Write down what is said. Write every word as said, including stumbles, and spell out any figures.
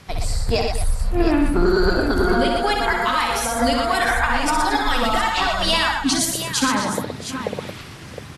Yes. Yes. Liquid or ice? Liquid or ice? Come on, you gotta help me out. Just try one. Try one.